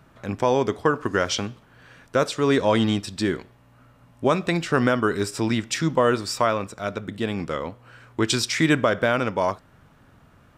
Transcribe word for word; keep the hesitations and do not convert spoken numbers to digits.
and follow the chord progression, that's really all you need to do. One thing to remember is to leave two bars of silence at the beginning though, which is treated by Band in a Box